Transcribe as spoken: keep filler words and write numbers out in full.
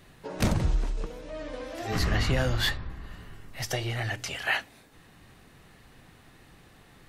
De desgraciados está llena la tierra.